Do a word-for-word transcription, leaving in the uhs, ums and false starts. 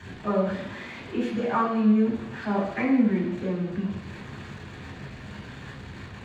Oh, if they only knew how angry they would be.